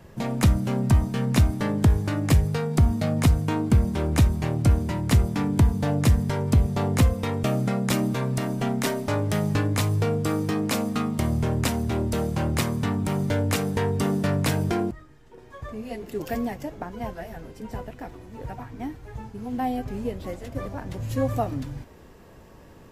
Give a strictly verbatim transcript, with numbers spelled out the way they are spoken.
Thúy Hiền, chủ căn nhà chất bán nhà tại Hà Nội, xin chào tất cả quý vị và các bạn nhé. Thì hôm nay Thúy Hiền sẽ giới thiệu với các bạn một siêu phẩm